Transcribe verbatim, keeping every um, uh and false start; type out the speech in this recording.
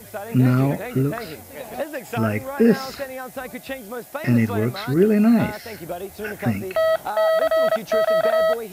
now looks like this, and it works really nice, I think.